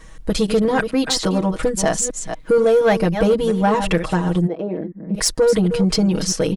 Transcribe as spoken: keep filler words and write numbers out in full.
but he could not reach the little princess, who lay like a baby laughter cloud in the air, exploding continuously.